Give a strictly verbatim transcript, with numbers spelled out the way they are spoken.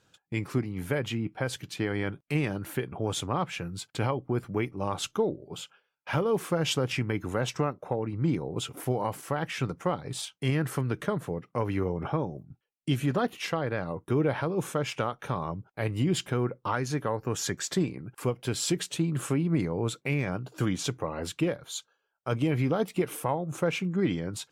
including veggie, pescatarian, and fit and wholesome options to help with weight loss goals. HelloFresh lets you make restaurant-quality meals for a fraction of the price and from the comfort of your own home. If you'd like to try it out, go to hello fresh dot com and use code Isaac Arthur sixteen for up to sixteen free meals and three surprise gifts. Again, if you'd like to get farm fresh ingredients